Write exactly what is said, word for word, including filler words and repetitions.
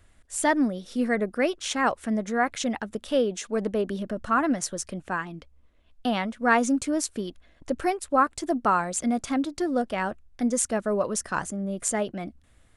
Suddenly, he heard a great shout from the direction of the cage where the baby hippopotamus was confined. And, rising to his feet, the prince walked to the bars and attempted to look out and discover what was causing the excitement.